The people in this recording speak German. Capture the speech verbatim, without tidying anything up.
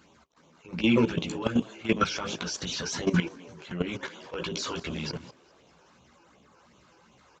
Hingegen wird die Urheberschaft des Dichters Henry Carey heute zurückgewiesen.